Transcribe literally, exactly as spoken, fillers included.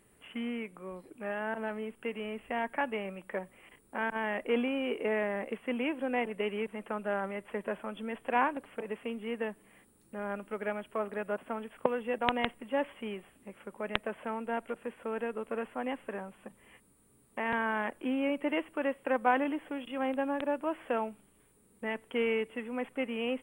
antigo, né, na minha experiência acadêmica. Ah, ele, é, esse livro, né, ele deriva, então, da minha dissertação de mestrado, que foi defendida no, no programa de pós-graduação de Psicologia da Unesp de Assis, né, que foi com orientação da professora doutora Sônia França. Ah, e o interesse por esse trabalho ele surgiu ainda na graduação, né, porque tive uma experiência